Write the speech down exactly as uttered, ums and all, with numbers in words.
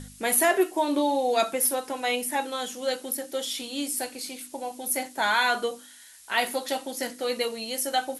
Mas sabe quando a pessoa também, sabe, não ajuda, consertou X, só que X ficou mal consertado, aí falou que já consertou e deu isso, dá